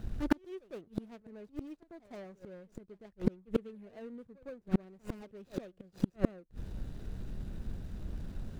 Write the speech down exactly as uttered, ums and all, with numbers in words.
I do think you have the most beautiful tale, sir, said the duckling, giving her own little pointer one a sideways shake as she spoke.